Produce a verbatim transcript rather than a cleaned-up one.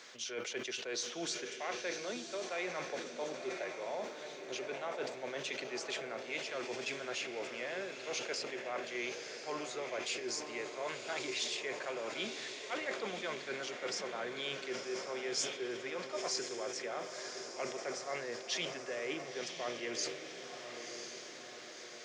że przecież to jest tłusty czwartek, no i to daje nam powód do tego, żeby nawet w momencie, kiedy jesteśmy na diecie albo chodzimy na siłownię, troszkę sobie bardziej poluzować z dietą, najeść się kalorii, ale jak to mówią trenerzy personalni, kiedy to jest wyjątkowa sytuacja, albo tak zwany cheat day, mówiąc po angielsku,